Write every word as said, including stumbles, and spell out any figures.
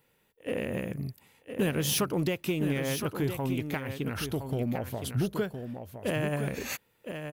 Uh, nou, dat is een soort ontdekking. Uh, dan kun je gewoon je kaartje naar Stockholm alvast boeken. Uh, uh,